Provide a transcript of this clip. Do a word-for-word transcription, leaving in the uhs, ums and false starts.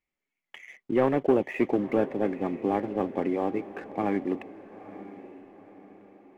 Hi ha una col·lecció completa d'exemplars del periòdic a la biblioteca.